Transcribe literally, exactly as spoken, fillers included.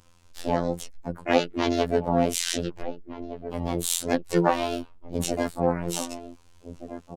killed a great many of the boy's sheep, and then slipped away into the forest.